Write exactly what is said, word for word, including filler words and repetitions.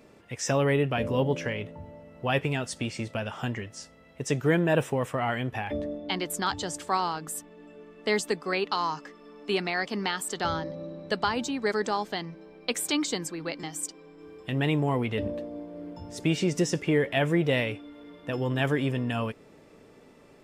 accelerated by global trade, wiping out species by the hundreds. It's a grim metaphor for our impact. And it's not just frogs. There's the great auk, the American mastodon, the Baiji river dolphin, extinctions we witnessed. And many more we didn't. Species disappear every day that we'll never even know